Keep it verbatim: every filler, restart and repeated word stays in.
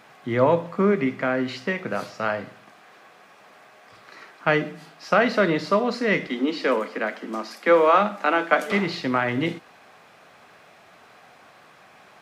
よく理解してください。はい、最初に創世記に章を開きます。今日は田中絵里姉妹に